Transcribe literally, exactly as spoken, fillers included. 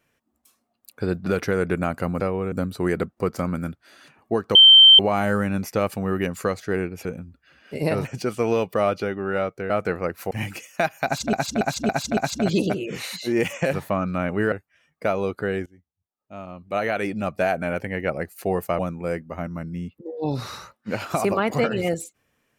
Because the trailer did not come without them, so we had to put some and then work the wire in and stuff, and we were getting frustrated to sit in. Yeah. It was just a little project. We were out there, out there for like four. Yeah, it was a fun night. We were got a little crazy, um, but I got eaten up that night. I think I got like four or five, one leg behind my knee. Oh, See, my worst. thing is,